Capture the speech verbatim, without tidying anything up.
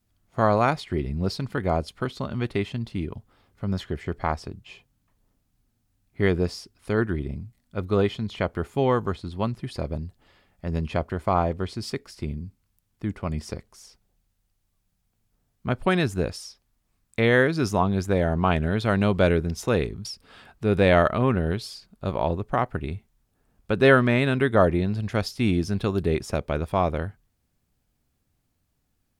For our last reading, listen for God's personal invitation to you from the scripture passage. Hear this third reading of Galatians chapter four, verses one through seven, and then chapter five, verses sixteen through twenty-six. My point is this: heirs, as long as they are minors, are no better than slaves, though they are owners of all the property, but they remain under guardians and trustees until the date set by the father.